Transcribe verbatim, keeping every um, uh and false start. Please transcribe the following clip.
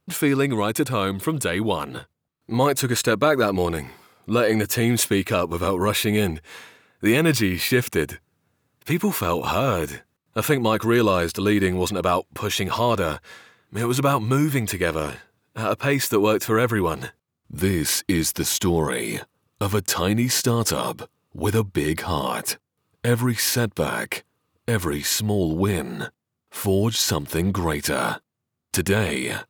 feeling right at home from day one. Mike took a step back that morning, letting the team speak up without rushing in. The energy shifted. People felt heard. I think Mike realised leading wasn't about pushing harder. It was about moving together at a pace that worked for everyone. This is the story of a tiny startup with a big heart. Every setback, every small win, forged something greater. Today,